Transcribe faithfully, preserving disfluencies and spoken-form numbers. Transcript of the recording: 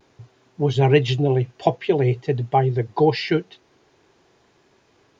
Was originally populated by the Goshute.